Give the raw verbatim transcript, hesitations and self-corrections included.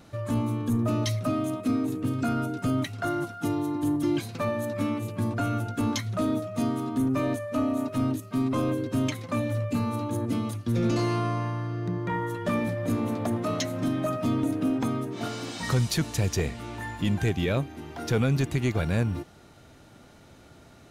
건축 자재, 인테리어, 전원주택에 관한